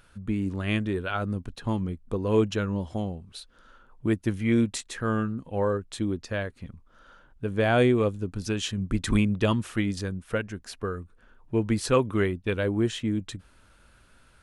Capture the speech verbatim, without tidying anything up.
be landed on the Potomac below General Holmes, with the view to turn or to attack him. The value of the position between Dumfries and Fredericksburg will be so great that I wish you to